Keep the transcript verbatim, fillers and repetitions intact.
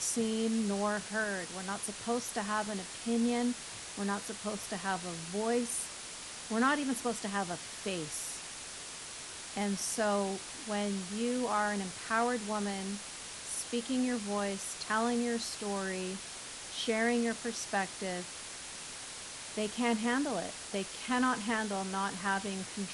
seen nor heard. We're not supposed to have an opinion. We're not supposed to have a voice. We're not even supposed to have a face. And so when you are an empowered woman, speaking your voice, telling your story, sharing your perspective, they can't handle it. They cannot handle not having control.